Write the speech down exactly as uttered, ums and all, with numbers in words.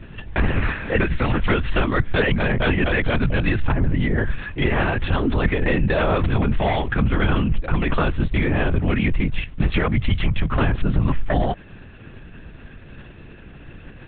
It's going for the summer thing. I think that's the busiest time of the year. Yeah, it sounds like it. And uh, when fall comes around, how many classes do you have and what do you teach? This year I'll be teaching two classes in the fall.